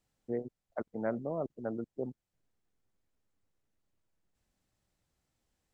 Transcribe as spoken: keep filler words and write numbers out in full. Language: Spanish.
Sí, al final no, al final del tiempo.